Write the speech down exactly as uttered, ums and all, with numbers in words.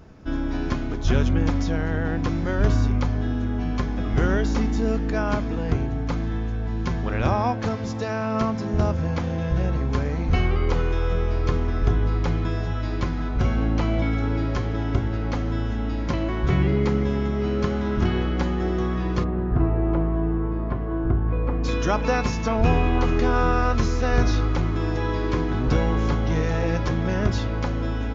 But judgment turned to mercy, and mercy took our blame. When it all comes down to loving anyway. So drop that stone of condescension.